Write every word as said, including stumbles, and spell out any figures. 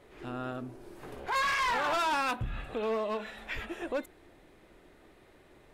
Um. Ah! Oh. What's